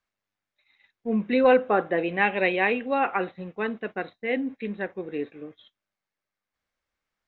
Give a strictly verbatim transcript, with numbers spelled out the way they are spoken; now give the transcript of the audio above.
Ompliu el pot de vinagre i aigua al cinquanta per cent fins a cobrir-los.